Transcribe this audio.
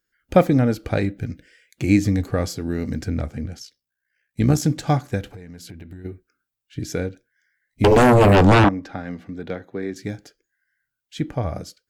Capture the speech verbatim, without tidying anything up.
puffing on his pipe and gazing across the room into nothingness. "You mustn't talk that way, Mister Debrue," she said. "You know we're a long time from the dark ways yet." She paused,